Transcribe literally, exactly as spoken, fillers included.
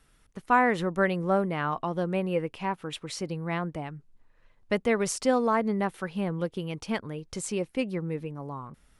The fires were burning low now, although many of the Kaffirs were sitting round them. But there was still light enough for him, looking intently, to see a figure moving along.